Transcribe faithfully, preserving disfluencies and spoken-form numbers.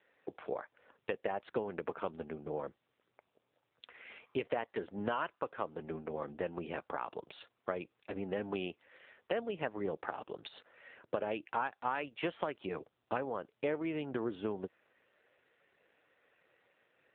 for, that that's going to become the new norm. If that does not become the new norm, then we have problems, right? I mean, then we then we have real problems. But I, I, I just like you, I want everything to resume